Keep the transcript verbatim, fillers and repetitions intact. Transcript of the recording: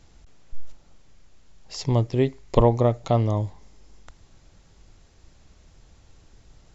смотреть програ канал